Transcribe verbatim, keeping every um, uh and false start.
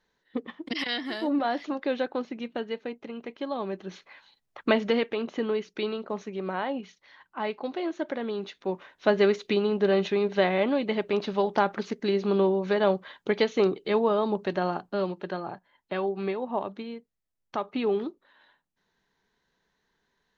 O Aham. máximo que eu já consegui fazer foi trinta quilômetros. Mas de repente, se no spinning conseguir mais, aí compensa pra mim, tipo, fazer o spinning durante o inverno e de repente voltar pro ciclismo no verão. Porque assim, eu amo pedalar, amo pedalar. É o meu hobby top um.